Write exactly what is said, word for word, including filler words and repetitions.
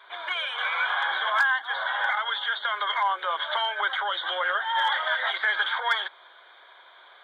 So I just, I was just on the on the phone with Troy's lawyer. He says that Troy is